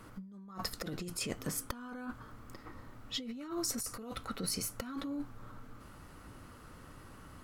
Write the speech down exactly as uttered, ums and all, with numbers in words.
номад в традицията стара, живял с кроткото си стадо